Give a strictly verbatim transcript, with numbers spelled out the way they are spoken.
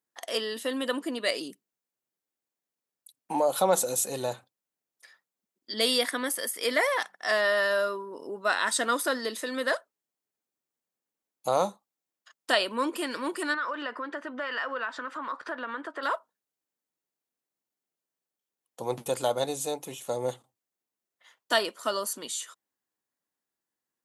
الفيلم ده ممكن يبقى ايه؟ ما خمس أسئلة. ليا خمس أسئلة آه وبقى عشان أوصل للفيلم ده. اه طيب ممكن ممكن أنا أقول لك وأنت تبدأ الأول عشان أفهم أكتر لما أنت تلعب. طب انت هتلعبها لي ازاي؟ انت مش فاهمها. طيب خلاص ماشي.